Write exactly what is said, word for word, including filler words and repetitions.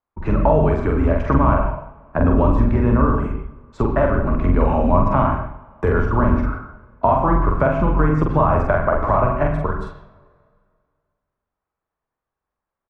can always go the extra mile, and the ones who get in early, so everyone can go home on time. There's Grainger, offering professional-grade supplies backed by product experts